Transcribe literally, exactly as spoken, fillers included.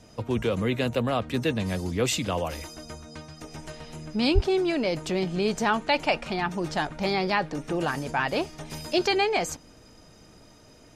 အခုအတွက်အမေရိကန်သမ္မတပြင်သစ်နိုင်ငံကိုရောက်ရှိလာပါတယ်။မင်းကင်းမြို့နယ်တွင်လေကြောင်းတိုက်ခိုက်ခံရမှုကြောင့်ဒဏ်ရာရသူတိုးလာနေပါတယ်။အင်တာနက်နဲ့